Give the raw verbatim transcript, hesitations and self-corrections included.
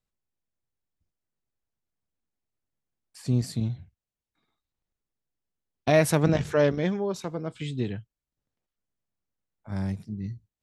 Sim, sim. É Savana Air Fryer mesmo ou Savana na frigideira? Ah, entendi.